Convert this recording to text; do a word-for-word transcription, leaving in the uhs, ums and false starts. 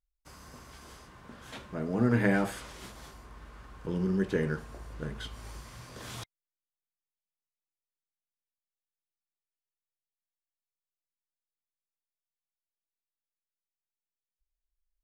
by one and a half aluminum retainer. Thanks.